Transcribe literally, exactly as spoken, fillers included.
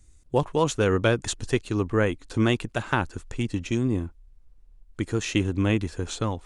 What was there about this particular break to make it the hat of Peter Junior? Because she had made it herself.